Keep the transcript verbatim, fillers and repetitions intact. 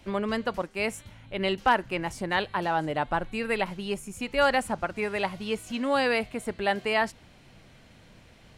monumento porque es en el Parque Nacional a la Bandera. A partir de las diecisiete horas, a partir de las diecinueve es que se plantea